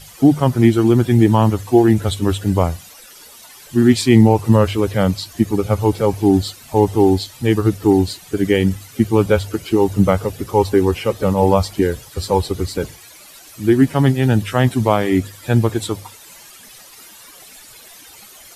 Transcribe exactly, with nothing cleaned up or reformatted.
Pool companies are limiting the amount of chlorine customers can buy. We're seeing more commercial accounts, people that have hotel pools, H O A pools, neighborhood pools, that again, people are desperate to open back up because they were shut down all last year, as also said. They were coming in and trying to buy eight, ten buckets of